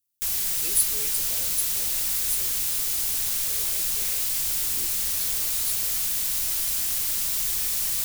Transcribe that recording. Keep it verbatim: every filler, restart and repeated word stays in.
This creates a balanced point facilitating a wide range of movements while suspended.